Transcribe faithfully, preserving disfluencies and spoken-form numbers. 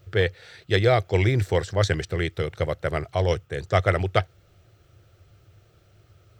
ja Jaakko Lindfors Vasemmistoliitto, jotka ovat tämän aloitteen takana. Mutta